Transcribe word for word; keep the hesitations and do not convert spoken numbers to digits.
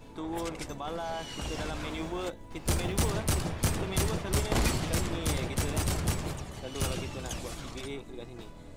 Turun, kita balas, kita dalam maneuver, kita maneuver kan. Kita maneuver selalunya kali ni kita kan. Selalu kalau kita nak buat C V A dekat sini.